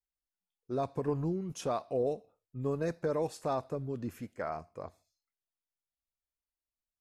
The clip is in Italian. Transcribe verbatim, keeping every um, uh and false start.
La pronuncia "o" non è però stata modificata.